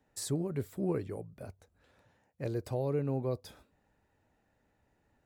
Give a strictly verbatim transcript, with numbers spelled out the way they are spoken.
Så du får jobbet? Eller tar du något